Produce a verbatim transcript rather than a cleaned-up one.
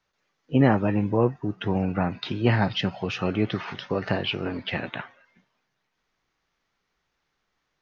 این اولین بار بود تو عمرم که یه همچین خوشحالی رو تو فوتبال تجربه میکردم.